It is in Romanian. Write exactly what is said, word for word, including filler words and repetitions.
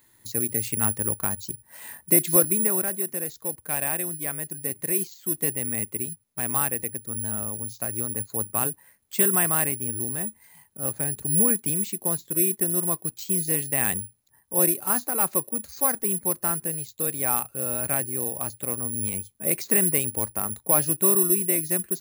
se uită și în alte locații. Deci vorbim de un radiotelescop care are un diametru de trei sute de metri, mai mare decât un, un stadion de fotbal, cel mai mare din lume, pentru mult timp și construit în urmă cu cincizeci de ani. Ori asta l-a făcut foarte important în istoria uh, radioastronomiei, extrem de important. Cu ajutorul lui, de exemplu,